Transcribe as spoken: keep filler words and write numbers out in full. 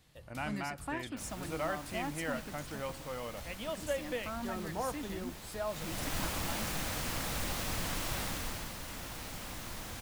And I'm Matt Stager. Visit our team here at Country Hills Toyota. And you'll stay big. John, the more for you, sells it.